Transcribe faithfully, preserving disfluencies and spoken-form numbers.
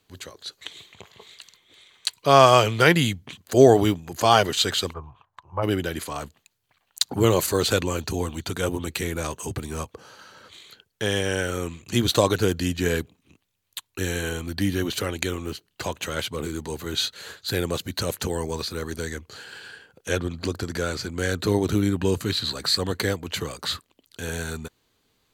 with trucks. Uh, ninety-four, we five or six of them, maybe ninety-five. We went on our first headline tour, and we took Edwin McCain out opening up. And he was talking to a D J, and the D J was trying to get him to talk trash about Hit Blowfish, saying it must be tough touring with us and everything. And Edwin looked at the guy and said, man, tour with Hootie the Blowfish is like summer camp with trucks. And